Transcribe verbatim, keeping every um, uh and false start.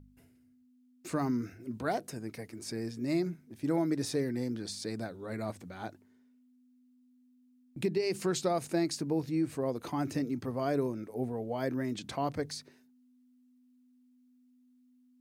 from Brett. I think I can say his name. If you don't want me to say your name, just say that right off the bat. Good day. First off, thanks to both of you for all the content you provide on over a wide range of topics.